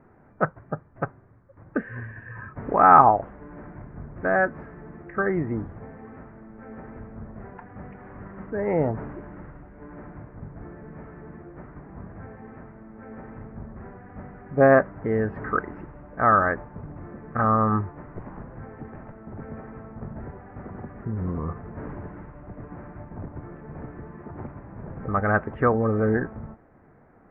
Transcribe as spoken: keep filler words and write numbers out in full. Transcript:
Wow. That's crazy. Man. That is crazy. Alright. Um. Hmm. Am I gonna have to kill one of their